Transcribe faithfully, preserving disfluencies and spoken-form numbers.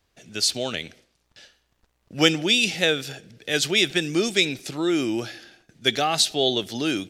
this morning. When we have, as we have been moving through the Gospel of Luke,